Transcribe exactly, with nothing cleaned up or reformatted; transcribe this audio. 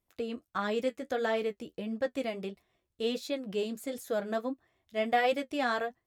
team ആയിരത്തിതൊള്ളായിരത്തിഎൺപത്തിരണ്ടിൽ Asian ഗെയിംസിൽ സ്വർണവും രണ്ടായിരത്തിആറ്